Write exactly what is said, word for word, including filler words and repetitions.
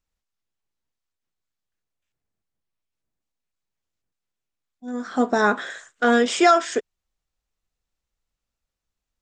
嗯，好吧，嗯，需要水。